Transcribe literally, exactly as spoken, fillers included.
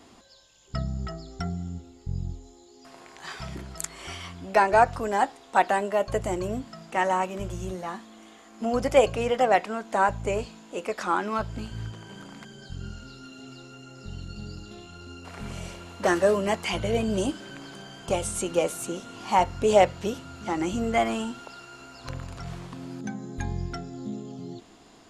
ගඟක් වුණත් පටන් ගත්ත තැනින් ගලාගෙන ගිහිල්ලා මූදට එක ඉරට වැටුණොත් තාත්තේ ඒක කානුවක් නේ. ගඟ වුණත් හැඩ වෙන්නේ ගැස්සි ගැස්සි හැපි හැපි යන හින්දානේ.